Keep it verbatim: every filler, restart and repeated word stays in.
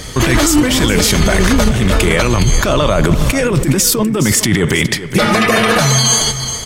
Protect special edition pack. ഇനി കേരളം കളറാകും. കേരളത്തിന്റെ സ്വന്തം എക്സ്റ്റീരിയർ പെയിന്റ്.